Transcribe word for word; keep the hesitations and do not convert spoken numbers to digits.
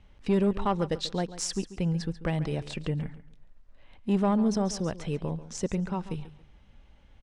Fyodor Pavlovitch liked sweet things with brandy after dinner. Ivan was also at table, sipping coffee.